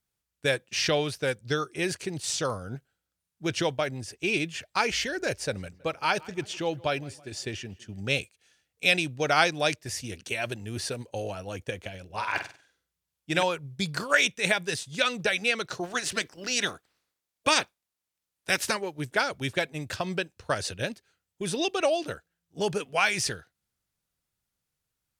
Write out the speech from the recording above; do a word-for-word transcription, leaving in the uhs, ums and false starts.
that shows that there is concern with Joe Biden's age. I share that sentiment, but I think it's Joe Biden's decision to make. Annie, would I like to see a Gavin Newsom? Oh, I like that guy a lot. You know, it'd be great to have this young, dynamic, charismatic leader. But that's not what we've got. We've got an incumbent president who's a little bit older, a little bit wiser.